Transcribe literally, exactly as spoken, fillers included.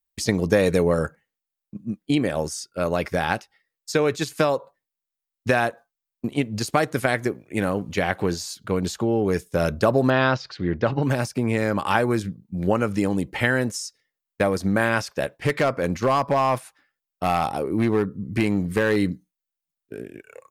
single day there were emails uh, like that. So it just felt that it, despite the fact that, you know, Jack was going to school with uh, double masks, we were double masking him. I was one of the only parents that was masked at pickup and drop off. Uh, we were being very uh,